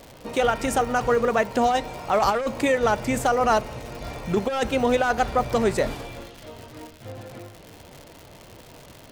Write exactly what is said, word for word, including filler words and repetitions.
লাঠি চালনা কৰিবলৈ বাধ্য হয় আৰু আৰক্ষীৰ লাঠি চালনাত দুগৰাকী মহিলা আঘাতপ্ৰাপ্ত হৈছে।